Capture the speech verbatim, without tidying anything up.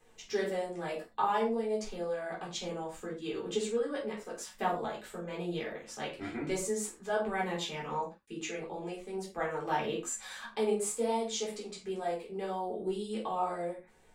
driven, like, I'm going to tailor a channel for you, which is really what Netflix felt like for many years. Like, mm-hmm. this is the Brenna channel featuring only things Brenna likes, and instead shifting to be like, no, we are